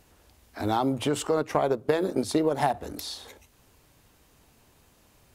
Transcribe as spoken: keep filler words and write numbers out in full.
And I'm just going to try to bend it and see what happens.